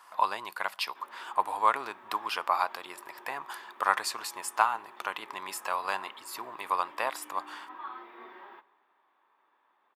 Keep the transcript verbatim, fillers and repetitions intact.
Олені Кравчук. Обговорили дуже багато різних тем про ресурсні стани, про рідне місто Олени Ізюм і волонтерство,